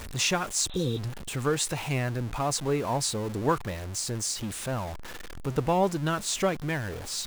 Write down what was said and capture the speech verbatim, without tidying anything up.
The shot sped, traversed the hand and possibly also the workman since he fell, but the ball did not strike Marius.